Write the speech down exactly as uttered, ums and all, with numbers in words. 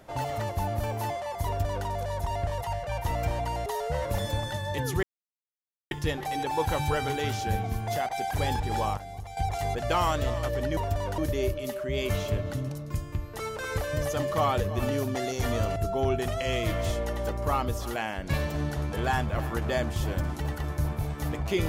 It's written in the book of Revelation, chapter twenty-one, the dawning of a new day in creation. Some call it the new millennium, the golden age, the promised land, the land of redemption. The King